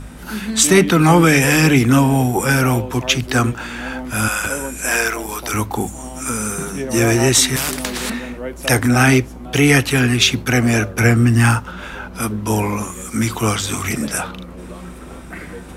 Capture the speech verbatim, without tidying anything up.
Z tejto novej éry, novou érou počítam éru od roku deväťdesiat, tak najpriateľnejší premiér pre mňa bol Mikuláš Dzurinda.